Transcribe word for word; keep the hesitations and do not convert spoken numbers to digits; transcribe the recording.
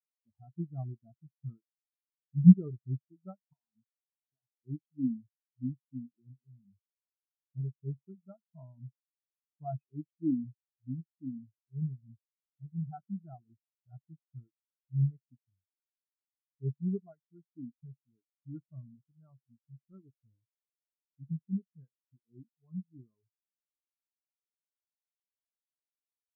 the Happy Valley Baptist Church, you can go to facebook.com slash HVBCNN. That is facebook.com slash HVBCNN, as in Happy Valley Baptist Church, New Mexico. If you would like to receive text alerts to your phone with announcements and services, you can send a text to eight one zero